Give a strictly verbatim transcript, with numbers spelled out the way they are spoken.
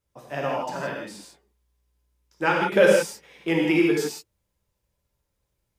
at all times. Not because in David's